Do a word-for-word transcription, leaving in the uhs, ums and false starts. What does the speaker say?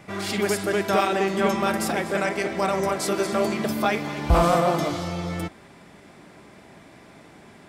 She whispered, darling, you're my type, and I get what I want, so there's no need to fight. Uh.